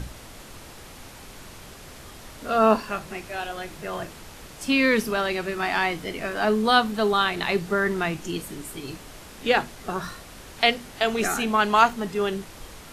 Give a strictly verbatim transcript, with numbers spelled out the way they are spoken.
Oh, oh my god, I like feel like tears welling up in my eyes. I love the line, I burn my decency. Yeah. Ugh. And and we god. see Mon Mothma doing